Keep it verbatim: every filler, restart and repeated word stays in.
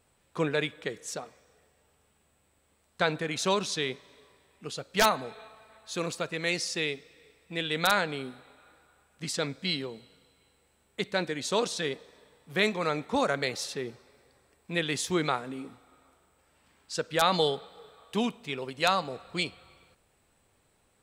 con la ricchezza. Tante risorse, lo sappiamo, sono state messe nelle mani di San Pio e tante risorse vengono ancora messe nelle sue mani. Sappiamo tutti, lo vediamo qui,